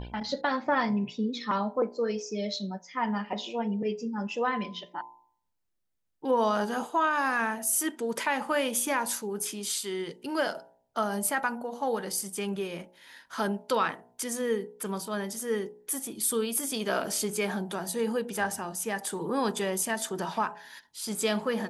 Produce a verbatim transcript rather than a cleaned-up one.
凡是拌饭，你平常会做一些什么菜呢？还是说你会经常去外面吃饭？我的话是不太会下厨，其实因为呃下班过后我的时间也很短，就是怎么说呢，就是自己属于自己的时间很短，所以会比较少下厨。因为我觉得下厨的话时间会很